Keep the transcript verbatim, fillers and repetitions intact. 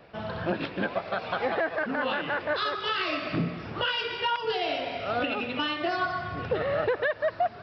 Alright, Mike Nolan. Speaking your mind up.